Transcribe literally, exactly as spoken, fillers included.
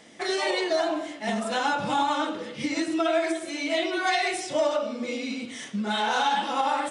As I ponder His mercy and grace toward me, my heart